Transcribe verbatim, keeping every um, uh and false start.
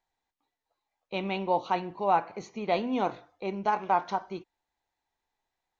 Hemengo jainkoak ez dira inor Endarlatsatik.